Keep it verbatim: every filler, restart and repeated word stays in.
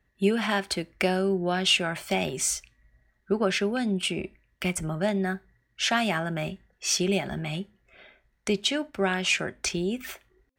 You have to go wash your face. 如果是问句，该怎么问呢？刷牙了没？洗脸了没？ Did you brush your teeth?